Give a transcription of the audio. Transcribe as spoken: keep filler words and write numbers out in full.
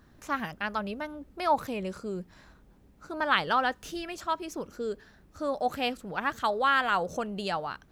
สถานการณ์ตอนนี้แม่งไม่โอเคเลยคือคือมันหลายรอบแล้วที่ไม่ชอบที่สุดคือคือโอเคสมมติว่าถ้าเขาว่าเราคนเดียวอะ